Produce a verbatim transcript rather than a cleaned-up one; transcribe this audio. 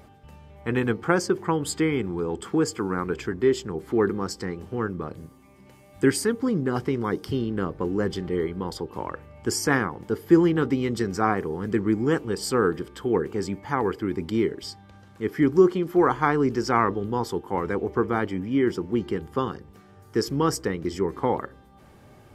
and an impressive chrome steering wheel twists around a traditional Ford Mustang horn button. There's simply nothing like keying up a legendary muscle car. The sound, the feeling of the engine's idle, and the relentless surge of torque as you power through the gears. If you're looking for a highly desirable muscle car that will provide you years of weekend fun, this Mustang is your car.